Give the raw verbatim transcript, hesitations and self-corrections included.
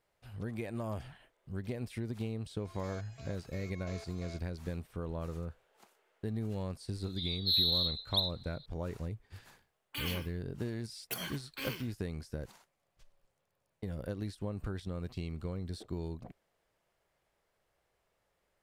we're getting off. We're getting through the game so far, as agonizing as it has been for a lot of the the nuances of the game, if you want to call it that politely. Yeah, there, there's there's a few things that, you know, at least one person on the team going to school,